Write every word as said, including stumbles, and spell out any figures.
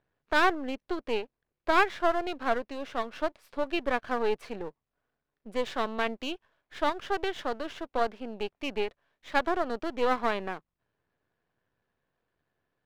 তার মৃত্যুতে তার স্মরণে ভারতীয় সংসদ স্থগিত রাখা হয়েছিল, যে সম্মানটি সংসদের সদস্য পদহীন ব্যক্তিদের সাধারণত দেওয়া হয় না।